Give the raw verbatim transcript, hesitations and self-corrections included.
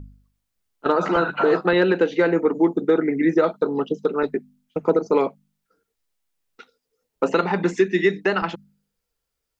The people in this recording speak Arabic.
انا اصلا بقيت ميال لتشجيع ليفربول في الدوري الانجليزي اكتر من مانشستر يونايتد عشان خاطر صلاح. بس انا بحب السيتي جدا عشان